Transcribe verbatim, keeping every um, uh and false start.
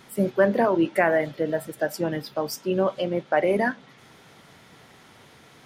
Se encuentra ubicada entre las estaciones Faustino M. Parera